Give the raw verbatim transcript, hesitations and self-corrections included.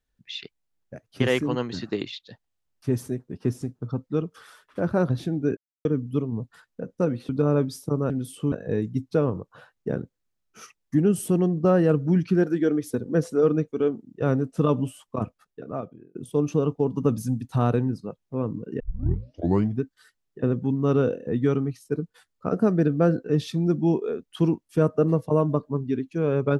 bir şey. Ya Kira kesinlikle. ekonomisi değişti. Kesinlikle, kesinlikle katılıyorum. Ya kanka şimdi böyle bir durum var. Ya tabii ki Suudi Arabistan'a şimdi Su e, gideceğim ama yani şu günün sonunda yani bu ülkeleri de görmek isterim. Mesela örnek veriyorum yani Trablusgarp. Yani abi sonuç olarak orada da bizim bir tarihimiz var. Tamam mı? Yani, olan gidip yani bunları e, görmek isterim. Kankam benim ben e, şimdi bu e, tur fiyatlarına falan bakmam gerekiyor. E, ben